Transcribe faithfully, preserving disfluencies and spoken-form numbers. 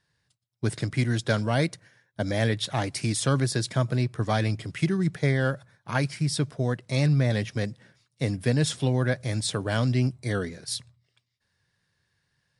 With computers done right, a managed I T services company providing computer repair, I T support, and management in Venice, Florida, and surrounding areas.